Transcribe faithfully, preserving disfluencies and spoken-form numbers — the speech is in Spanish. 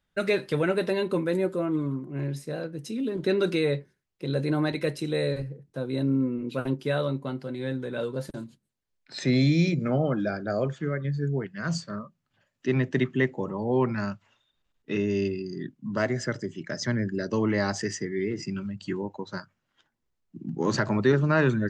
No, que, qué bueno que tengan convenio con universidades de Chile. Entiendo que, que en Latinoamérica Chile está bien rankeado en cuanto a nivel de la educación. Sí, no, la, la Adolfo Ibáñez es buenaza. Tiene triple corona, eh, varias certificaciones, la doble A C C B, si no me equivoco. O sea, o sea, como te digo, es una de las